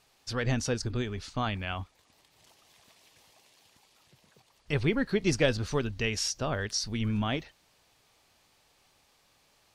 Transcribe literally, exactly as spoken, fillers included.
This right-hand side is completely fine now. If we recruit these guys before the day starts, we might